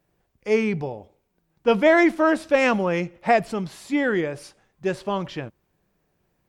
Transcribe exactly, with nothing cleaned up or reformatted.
Abel. The very first family had some serious dysfunction.